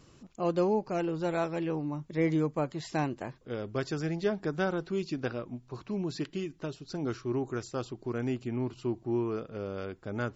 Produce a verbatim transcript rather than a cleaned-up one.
او د وو کالو زه راغلی وم ریډیو پاکستان ته. بچه زرین جان که دا راته وایي چې دغه پښتو موسیقي تاسو څنګه شروع کړه؟ ستاسو کورنۍ کې نور څوک و که نه